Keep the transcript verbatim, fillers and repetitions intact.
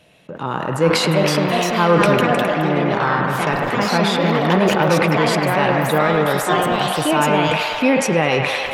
Uh, addiction, addiction, how it can, can um, affect depression, and many other conditions that a majority of our society here today